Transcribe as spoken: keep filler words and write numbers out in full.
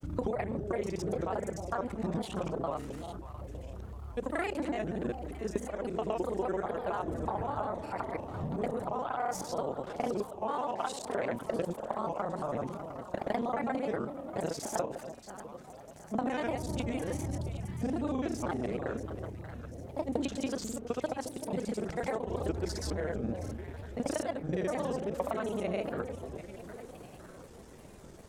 The great commandment is to serve the Lord our God with all our heart, and with all our soul, and with all our strength, and with all our mind, and love our neighbor as self. The man asked Jesus, who is my neighbor? And Jesus blessed him into the parable of the Samaritan, and said, "Build and find your neighbor."